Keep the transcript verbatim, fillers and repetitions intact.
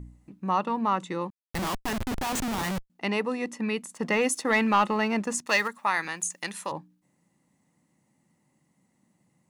Model module in Alpine two thousand nine enable you to meet today's terrain modeling and display requirements in full.